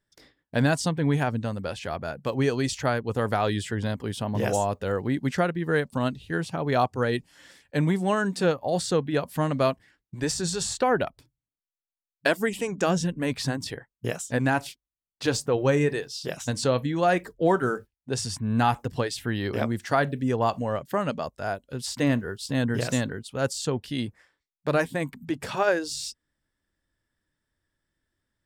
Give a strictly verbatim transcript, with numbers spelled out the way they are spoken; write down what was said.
And that's something we haven't done the best job at, but we at least try with our values. For example, you saw them on yes. the wall out there. We, we try to be very upfront. Here's how we operate. And we've learned to also be upfront about this is a startup. Everything doesn't make sense here. Yes. And that's just the way it is. Yes. And so if you like order, this is not the place for you. Yep. And we've tried to be a lot more upfront about that. Standards, standards, yes. standards. That's so key. But I think because